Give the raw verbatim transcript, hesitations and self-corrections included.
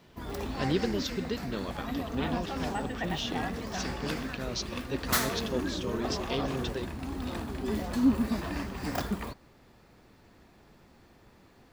And even those who did know about it may not have appreciated it simply because the comics told stories aiming to the